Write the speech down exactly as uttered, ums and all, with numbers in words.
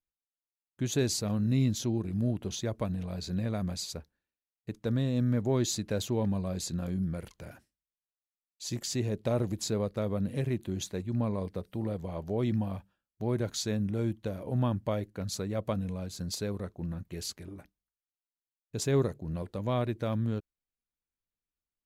Kyseessä on niin suuri muutos japanilaisen elämässä, että me emme voi sitä suomalaisina ymmärtää. Siksi he tarvitsevat aivan erityistä Jumalalta tulevaa voimaa voidakseen löytää oman paikkansa japanilaisen seurakunnan keskellä. Ja seurakunnalta vaaditaan myös